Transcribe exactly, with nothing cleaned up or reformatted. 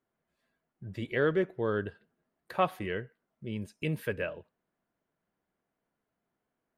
The Arabic word "kafir" means infidel.